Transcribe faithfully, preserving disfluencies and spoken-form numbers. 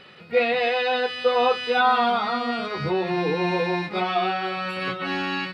के तो क्या होगा।